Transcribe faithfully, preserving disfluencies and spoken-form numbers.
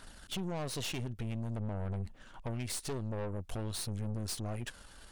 She was as she had been in the morning, only still more repulsive in this light.